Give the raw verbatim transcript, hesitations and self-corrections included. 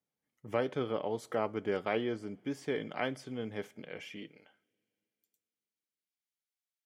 Weitere Ausgabe der Reihe sind bisher in einzelnen Heften erschienen.